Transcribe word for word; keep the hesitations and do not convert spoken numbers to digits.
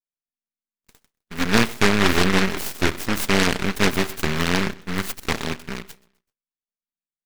Die Leuchtturmsendung ist für Fußgänger unter sechzehn Jahren nicht geeignet.